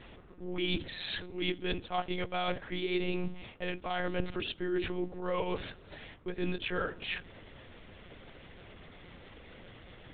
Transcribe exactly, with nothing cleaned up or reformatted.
weeks, we've been talking about creating an environment for spiritual growth within the church.